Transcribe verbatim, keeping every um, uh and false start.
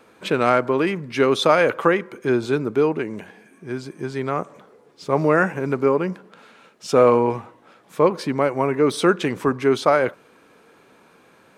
And I believe Josiah Crape is in the building. Is is he not? Somewhere in the building. So, folks, you might want to go searching for Josiah.